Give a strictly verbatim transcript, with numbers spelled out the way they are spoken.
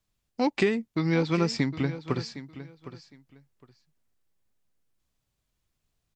Ok, pues mira, suena simple, por,